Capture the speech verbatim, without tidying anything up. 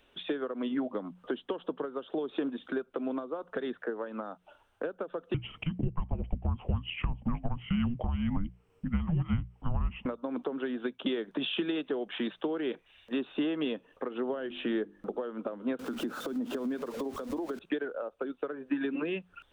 севером и югом. То есть то, что произошло семьдесят лет тому назад, Корейская война, это фактически опыт того, что происходит сейчас между Россией и Украиной, где люди говорят на одном и том же языке, тысячелетия общей истории, где семьи, проживающие буквально там в нескольких сотнях километров друг от друга, теперь остаются разделены